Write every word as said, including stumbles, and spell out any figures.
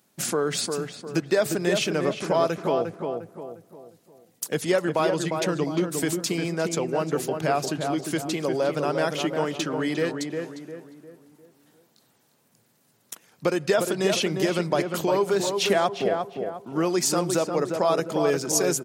First, the definition of a prodigal. If you have your Bibles, you can turn to Luke fifteen. That's a wonderful passage, Luke fifteen eleven. I'm actually going to read it. But a definition given by Clovis Chappell really sums up what a prodigal is. It says,